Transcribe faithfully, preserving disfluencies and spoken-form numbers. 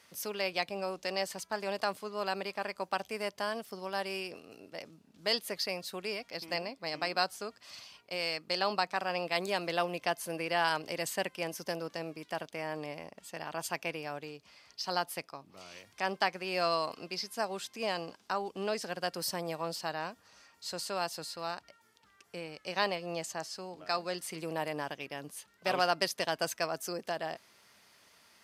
Zule jakingo dutenez, aspaldi honetan futbol Amerikarreko partidetan, futbolari beltzek zein zuriek, ez denek, baina bai batzuk, e, belaun bakarraren gainean belaunikatzen dira ere zerki entzuten duten bitartean e, zera arrazakeria hori salatzeko. Bai. Kantak dio, bizitza guztian hau noiz gertatu zain egon zara, zozoa, zozoa, e, egan egin ezazu bai. Gau beltzilunaren argirantz. Berba da beste gatazka batzuetara.